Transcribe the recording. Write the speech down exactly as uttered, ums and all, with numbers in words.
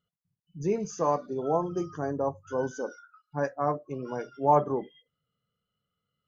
Jeans are the only kind of trouser I have in my wardrobe.